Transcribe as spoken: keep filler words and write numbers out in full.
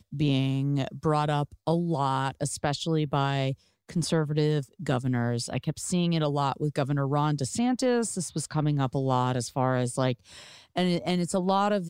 being brought up a lot, especially by conservative governors. I kept seeing it a lot with Governor Ron DeSantis. This was coming up a lot as far as like, and, and it's a lot of